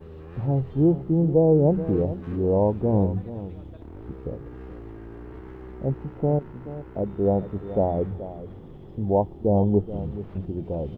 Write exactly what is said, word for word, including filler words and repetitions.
The house will seem very empty after you're all gone, she said. And she turned at Durrance's side and walked down with him into the garden.